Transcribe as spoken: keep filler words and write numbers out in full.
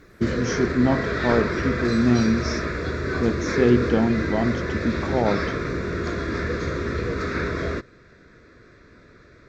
You should not call people names that they don't want to be called.